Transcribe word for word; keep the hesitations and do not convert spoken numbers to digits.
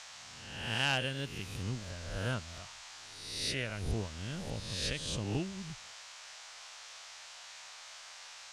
Ärendet är knogande. Sedan konungen och sex ombord